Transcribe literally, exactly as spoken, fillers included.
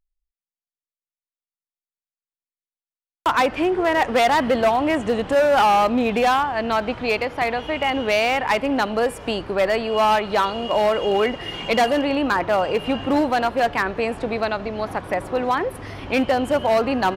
I think where I, where I belong is digital uh, media, not the creative side of it, and where I think numbers speak. Whether you are young or old, it doesn't really matter. If you prove one of your campaigns to be one of the most successful ones in terms of all the numbers